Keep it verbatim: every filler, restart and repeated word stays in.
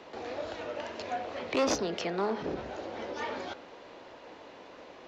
песни кино